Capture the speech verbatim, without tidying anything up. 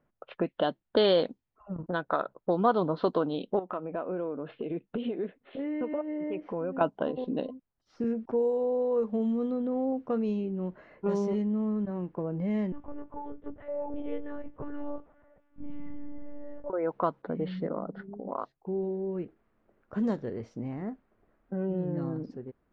作ってあって、うん。なんか、こう窓の外に狼がうろうろしてるっていうえところがー、結構良かったですごね。い、すごい。本物の狼のうん。野生のなんかはね、なかなか本当だよ、見れないから。ねすごい良かったえ。えですよ、あそこー、は。すごい。カナダですね。ういいな、ん。それ。